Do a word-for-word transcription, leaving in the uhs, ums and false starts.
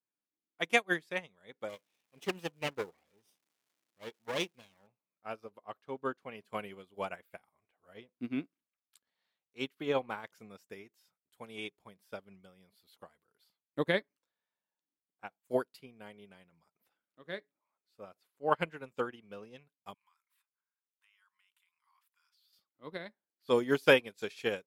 I get what you're saying, right? But in terms of number-wise, right, right now, as of October twenty twenty was what I found, right? Mm-hmm. H B O Max in the States, twenty-eight point seven million subscribers. Okay. At fourteen ninety-nine a month. Okay. So that's four hundred thirty million a month they are making off this. Okay. So you're saying it's a shit.